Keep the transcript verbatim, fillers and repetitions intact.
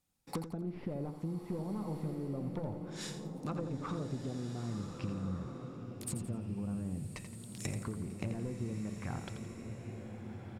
questa miscela funziona o si annulla un po'. Vabbè, che cosa si chiama il mining che funziona sicuramente, è così, è la legge del mercato.